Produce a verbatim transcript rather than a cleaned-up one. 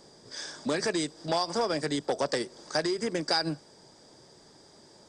เหมือนคดีมองถ้าว่าเป็นคดีปกติคดีที่เป็นการ